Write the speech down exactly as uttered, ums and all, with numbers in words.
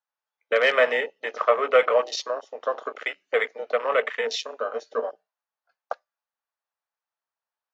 La même année, des travaux d'agrandissement sont entrepris avec notamment la création d'un restaurant.